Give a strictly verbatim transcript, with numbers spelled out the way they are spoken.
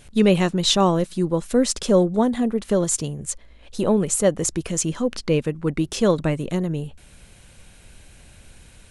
You may have Michal if you will first kill one hundred Philistines." He only said this because he hoped David would be killed by the enemy.